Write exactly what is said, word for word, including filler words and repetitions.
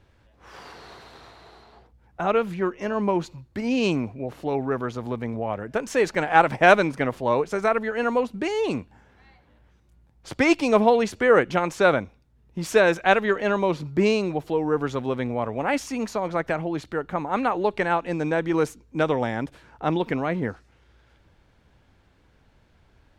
Out of your innermost being will flow rivers of living water. It doesn't say it's going to, out of heaven's going to flow. It says out of your innermost being. Speaking of Holy Spirit, John seven, he says, out of your innermost being will flow rivers of living water. When I sing songs like that, Holy Spirit, come, I'm not looking out in the nebulous Netherland. I'm looking right here.